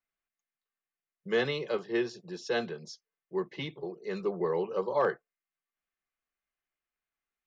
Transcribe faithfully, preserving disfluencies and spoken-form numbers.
Many of his descendants were people in the world of art.